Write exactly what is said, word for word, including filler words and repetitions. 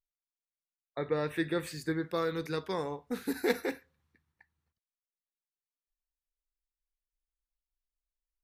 Ah bah fais gaffe si je te mets pas un autre lapin, hein.